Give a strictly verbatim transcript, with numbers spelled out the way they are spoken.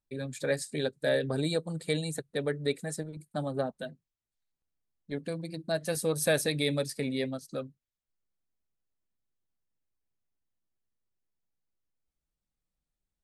एकदम stress free लगता है। भले ही अपन खेल नहीं सकते बट देखने से भी कितना मजा आता है। यूट्यूब भी कितना अच्छा सोर्स है ऐसे गेमर्स के लिए, मतलब।